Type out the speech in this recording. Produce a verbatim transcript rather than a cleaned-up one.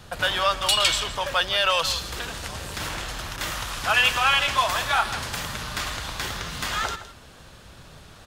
Está ayudando a uno de sus compañeros. Dale, Nico, dale, Nico, venga.